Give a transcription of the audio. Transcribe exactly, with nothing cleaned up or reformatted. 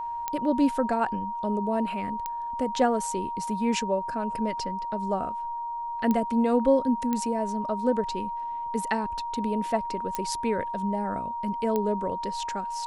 It will be forgotten, on the one hand, that jealousy is the usual concomitant of love, and that the noble enthusiasm of liberty is apt to be infected with a spirit of narrow and illiberal distrust.